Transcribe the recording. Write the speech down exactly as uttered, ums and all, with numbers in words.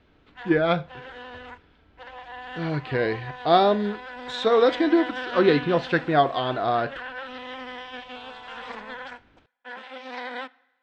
Yeah. Okay. Um. So that's gonna do it. For this. Oh yeah, you can also check me out on uh.